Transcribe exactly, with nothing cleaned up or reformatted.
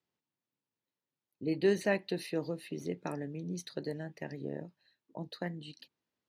Les deux actes furent refusés par le ministre de l'Intérieur, Antoine Duquesne.